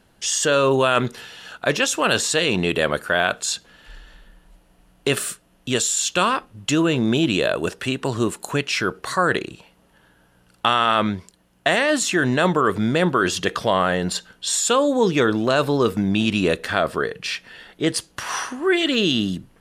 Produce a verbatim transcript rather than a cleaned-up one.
So um, I just want to say, New Democrats, if you stop doing media with people who've quit your party, um, as your number of members declines, so will your level of media coverage. It's pretty